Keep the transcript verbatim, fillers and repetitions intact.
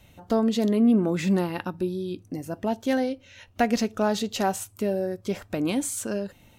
tom, že není možné, aby jí nezaplatili, tak řekla, že část těch peněz,